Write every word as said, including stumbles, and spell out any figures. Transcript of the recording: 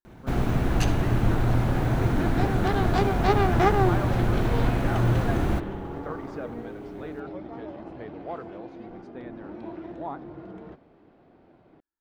thirty-seven minutes later, because you pay the water bill, so you can stay in there as long as you want.